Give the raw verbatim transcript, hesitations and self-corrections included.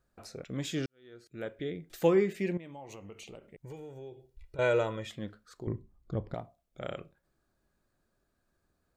Czy myślisz, że jest lepiej? W twojej firmie może być lepiej. w w w kropka p l a myślnik school kropka p l